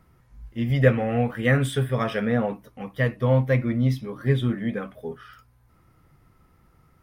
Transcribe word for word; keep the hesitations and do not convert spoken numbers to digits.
Évidemment, rien ne se fera jamais en, en cas d'antagonisme résolu d'un proche.